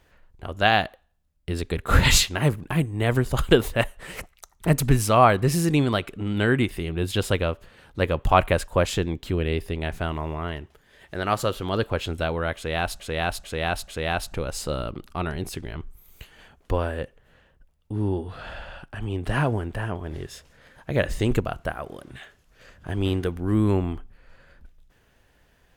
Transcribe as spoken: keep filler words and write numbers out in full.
Now that is a good question. I've I never thought of that. That's bizarre. This isn't even like nerdy themed. It's just like a like a podcast question Q and A thing I found online. And then I also have some other questions that were actually asked, actually asked, actually asked, actually asked to us um, on our Instagram. But, ooh, I mean, that one, that one is, I got to think about that one. I mean, The Room,